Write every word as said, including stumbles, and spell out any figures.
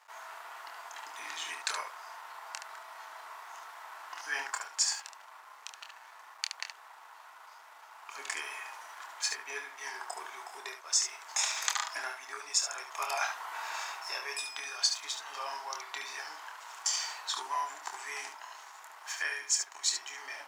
dix-huit heures vingt-quatre. Ok, c'est bien, bien le code, le code est passé. Mais la vidéo ne s'arrête pas là. Il y avait dit deux astuces, nous allons voir le deuxième. Souvent vous pouvez faire cette procédure, mais